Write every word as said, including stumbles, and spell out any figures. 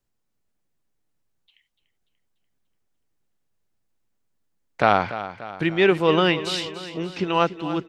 Tá. Primeiro volante, um que não atua